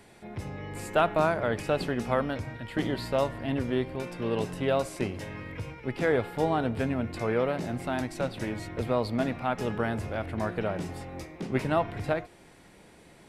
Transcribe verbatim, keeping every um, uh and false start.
Stop by our accessory department and treat yourself and your vehicle to a little T L C. We carry a full line of genuine Toyota and Scion accessories, as well as many popular brands of aftermarket items. We can help protect